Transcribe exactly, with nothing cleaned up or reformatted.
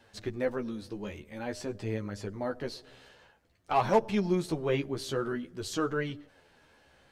could never lose the weight. And I said to him, I said, Marcus, I'll help you lose the weight with surgery. The surgery